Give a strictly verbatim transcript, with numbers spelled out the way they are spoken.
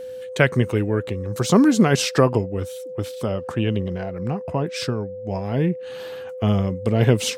technically working. And for some reason, I struggle with with uh, creating an ad. I'm not quite sure why, uh, but I have